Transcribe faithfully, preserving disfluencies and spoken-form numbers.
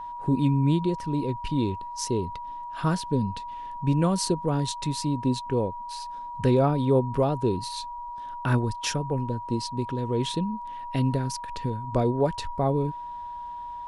who immediately appeared, said, "Husband, be not surprised to see these dogs. They are your brothers." I was troubled at this declaration and asked her by what power